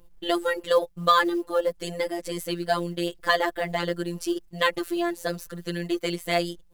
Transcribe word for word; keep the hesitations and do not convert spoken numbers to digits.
లొవ్వంట్లో బాణం కోల తిన్నగా చేసేవిగా ఉండే కళాఖండాల గురించి నటుఫియాన్ సంస్కృతి నుండి తెలిశాయి.